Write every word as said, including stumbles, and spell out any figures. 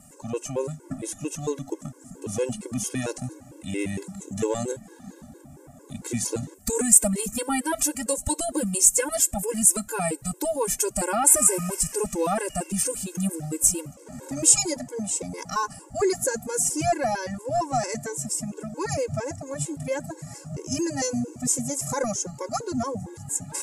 скручували і скручували докупи. Зонтики будуть стояти, і дивани, і крісла. Туристам літні майданчики до вподоби, містяни ж поволі звикають до того, що тераси займуть тротуари та пішохідні вулиці. Помещение – это помещение, а улица, атмосфера Львова – это совсем другое, и поэтому очень приятно именно посидеть в хорошую погоду на улице.